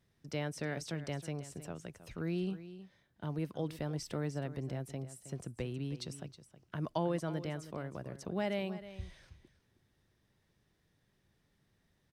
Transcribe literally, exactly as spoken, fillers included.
dancer. I started dancing since I was like three. Uh, we have old family stories that I've been dancing since a baby. Just like I'm always on the dance floor, whether it's a wedding.